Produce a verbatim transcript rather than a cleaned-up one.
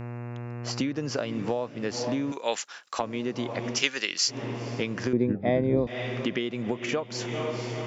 Students are involved in a slew of community activities, including annual debating workshops,